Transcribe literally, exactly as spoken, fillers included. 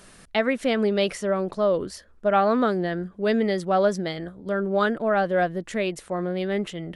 Every family makes their own clothes, but all among them, women as well as men, learn one or other of the trades formerly mentioned.